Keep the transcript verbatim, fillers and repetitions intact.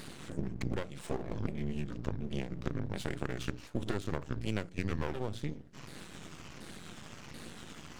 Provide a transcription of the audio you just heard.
cultura y forma de vivir también tenemos esa diferencia. Ustedes en Argentina tienen algo así.